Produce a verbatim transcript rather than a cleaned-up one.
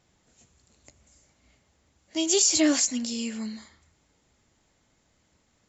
найди сериал с нагиевым